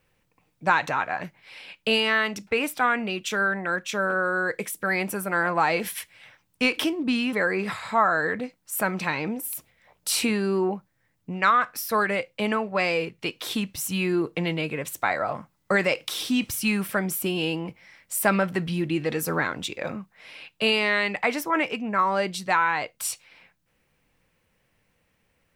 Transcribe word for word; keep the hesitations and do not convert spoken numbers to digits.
that data. And based on nature, nurture, experiences in our life, it can be very hard sometimes to not sort it in a way that keeps you in a negative spiral or that keeps you from seeing some of the beauty that is around you. And I just want to acknowledge that